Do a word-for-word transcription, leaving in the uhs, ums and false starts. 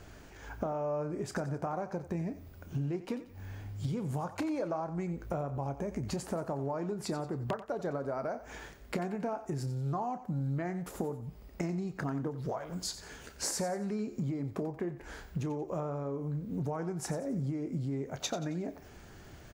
इसका नितारा करते हैं। लेकिन ये वाकई अलार्मिंग बात है कि जिस तरह का वायलेंस यहाँ पे बढ़ता चला जा रहा है, Canada is not meant for any kind of violence. Sadly ये इम्पोर्टेड जो वायलेंस है ये ये अच्छा नहीं है।